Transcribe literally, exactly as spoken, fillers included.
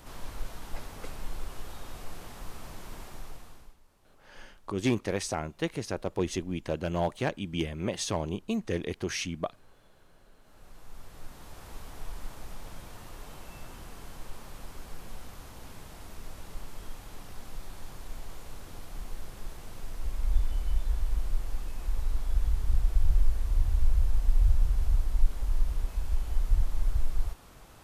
Così interessante che è stata poi seguita da Nokia, I B M, Sony, Intel e Toshiba.